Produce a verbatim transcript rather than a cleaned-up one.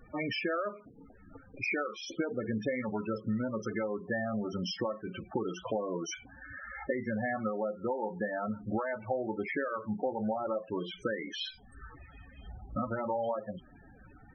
Plain Sheriff. The sheriff spit in the container where just minutes ago Dan was instructed to put his clothes. Agent Hamner let go of Dan, grabbed hold of the sheriff, and pulled him right up to his face. I've had all I can